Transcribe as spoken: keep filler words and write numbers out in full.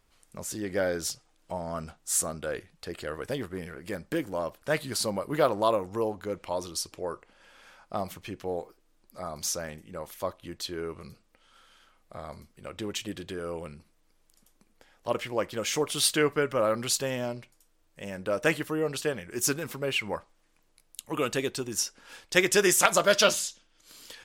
I'll see you guys on Sunday. Take care, everybody. Thank you for being here. Again, big love. Thank you so much. We got a lot of real good positive support um, for people um, saying, you know, fuck YouTube and, um, you know, do what you need to do. And a lot of people like, you know, shorts are stupid, but I understand. And uh, thank you for your understanding. It's an information war. We're going to take it to these, take it to these sons of bitches.